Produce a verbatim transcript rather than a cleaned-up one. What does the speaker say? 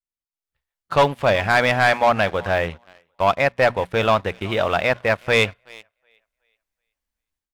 không phẩy hai mươi hai mol này của thầy có ester của phenol thì ký hiệu là ester Phe.